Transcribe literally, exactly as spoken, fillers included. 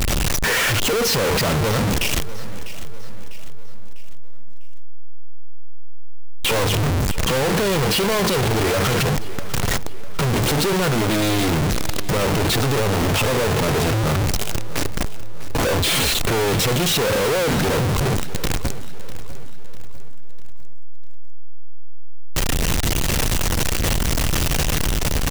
그렇죠, 저한테는. 좋아죠. 저 홈페이지는 칠만 원짜리 분들이 약하죠. 그럼 둘째 날에 우리, 뭐야, 또 제주도에 가면 바다가고 가야 되잖아. 그, 제주시에 에어앱이라고.